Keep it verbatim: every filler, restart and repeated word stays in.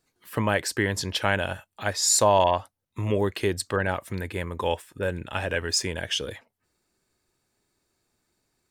from my experience in China, I saw more kids burn out from the game of golf than I had ever seen, actually.